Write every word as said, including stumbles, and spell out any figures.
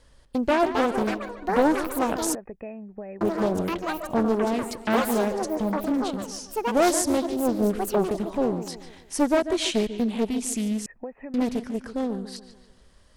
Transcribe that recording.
In bad weather, both flaps of the gangway were lowered on the right and left on hinges, thus making a roof over the hold, so that the ship in heavy seas was hermetically closed.